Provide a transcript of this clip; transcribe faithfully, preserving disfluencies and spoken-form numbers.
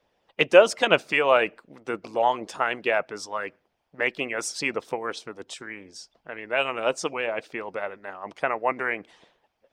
It does kind of feel like the long time gap is like making us see the forest for the trees. I mean, I don't know. That's the way I feel about it now. I'm kind of wondering,